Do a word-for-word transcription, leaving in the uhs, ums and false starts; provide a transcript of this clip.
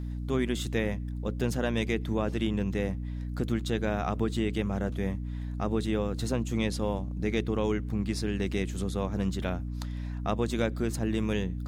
또 이르시되 어떤 사람에게 두 아들이 있는데 그 둘째가 아버지에게 말하되 아버지여 재산 중에서 내게 돌아올 분깃을 내게 주소서 하는지라 아버지가 그 살림을